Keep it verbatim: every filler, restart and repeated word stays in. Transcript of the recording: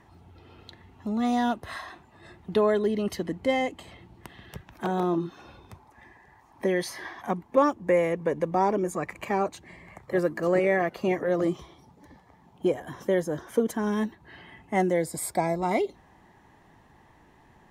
a lamp, door leading to the deck. Um, there's a bunk bed, but the bottom is like a couch. There's a glare, I can't really, yeah, there's a futon, and there's a skylight.